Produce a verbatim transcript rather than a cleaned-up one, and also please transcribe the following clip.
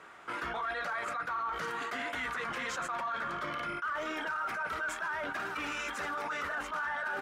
Born in life like a eating quiche as a man. I not got no style, eating with a smile.